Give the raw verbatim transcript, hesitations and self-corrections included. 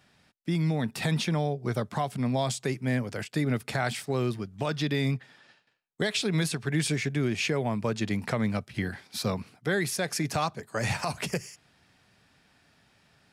being more intentional with our profit and loss statement, with our statement of cash flows, with budgeting. We actually, Mister Producer, should do a show on budgeting coming up here. So very sexy topic, right? Okay.